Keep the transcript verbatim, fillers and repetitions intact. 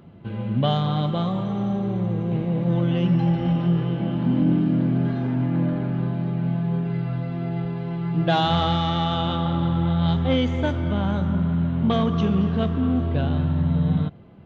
Bà Bảo Linh đã sắc vàng bao trùm khắp cả